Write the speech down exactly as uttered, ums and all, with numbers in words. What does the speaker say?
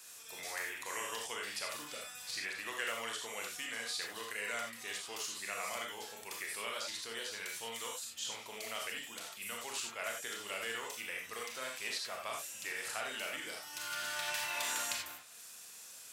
como el color rojo de dicha fruta. Si les digo que el amor es como el cine, seguro creerán que es por su final amargo o porque todas las historias en el fondo son como una película, y no por su carácter duradero y la impronta que es capaz de dejar en la vida.